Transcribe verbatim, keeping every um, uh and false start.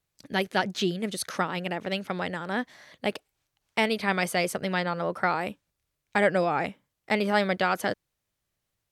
like that gene of just crying and everything from my nana. Like anytime I say something, my nana will cry. I don't know why. Anytime my dad says